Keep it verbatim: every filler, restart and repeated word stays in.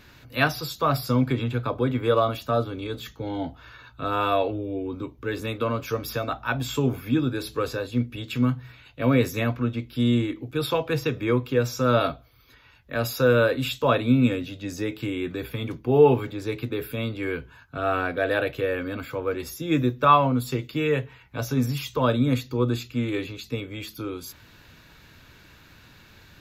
Essa situação que a gente acabou de ver lá nos Estados Unidos com uh, o do presidente Donald Trump sendo absolvido desse processo de impeachment é um exemplo de que o pessoal percebeu que essa, essa historinha de dizer que defende o povo, dizer que defende a galera que é menos favorecida e tal, não sei o quê, essas historinhas todas que a gente tem visto